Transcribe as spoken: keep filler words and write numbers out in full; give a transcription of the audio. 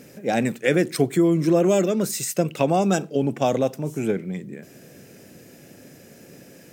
Yani evet çok iyi oyuncular vardı ama sistem tamamen onu parlatmak üzerineydi yani.